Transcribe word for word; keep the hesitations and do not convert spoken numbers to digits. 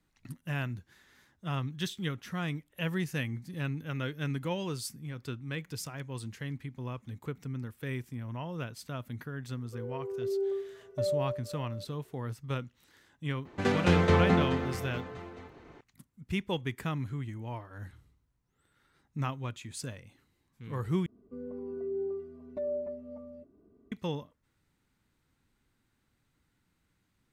and um, just, you know, trying everything. And, and the, and the goal is, you know, to make disciples and train people up and equip them in their faith, you know, and all of that stuff, encourage them as they walk this, this walk and so on and so forth. But, you know, what I, what I know is that people become who you are, not what you say, hmm. or who people